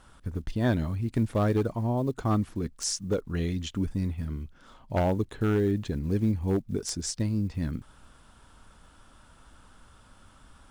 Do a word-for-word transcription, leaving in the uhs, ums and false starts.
At the piano he confided all the conflicts that raged within him, all the courage and living hope that sustained him.